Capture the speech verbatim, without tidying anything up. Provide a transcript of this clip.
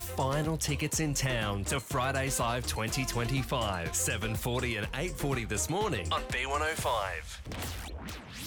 Final tickets in town to Fridays Live twenty twenty-five, seven forty and eight forty this morning on B one oh five.